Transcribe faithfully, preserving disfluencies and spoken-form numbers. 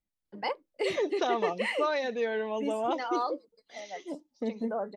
Ben. Tamam. Sonya diyorum o zaman. Riskini al. Evet. Çünkü dördüncü